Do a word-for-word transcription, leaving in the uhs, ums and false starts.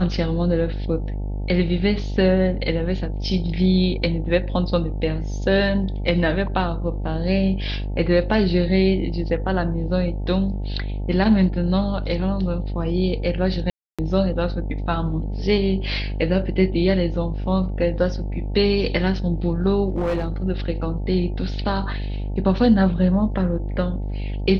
entièrement de leur faute. Elle vivait seule, elle avait sa petite vie, elle ne devait prendre soin de personne, elle n'avait pas à reparer, elle devait pas gérer, je sais pas, la maison et tout. Et là maintenant, elle va dans un foyer, elle doit gérer la maison, elle doit s'occuper à manger, elle doit peut-être, il y a les enfants qu'elle doit s'occuper, elle a son boulot où elle est en train de fréquenter et tout ça. Et parfois, elle n'a vraiment pas le temps. Et